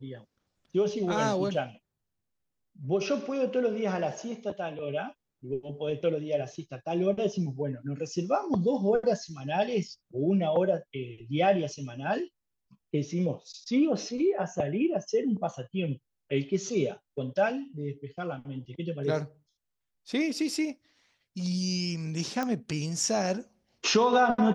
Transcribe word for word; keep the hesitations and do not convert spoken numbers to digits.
digamos. Si vos decís, bueno, ah, escuchá, bueno. vos, yo puedo todos los días a la siesta a tal hora, y vos podés todos los días a la siesta a tal hora, decimos, bueno, nos reservamos dos horas semanales o una hora eh, diaria semanal, decimos sí o sí a salir a hacer un pasatiempo, el que sea, con tal de despejar la mente. ¿Qué te parece? Claro. Sí, sí, sí. Y déjame pensar. Yoga no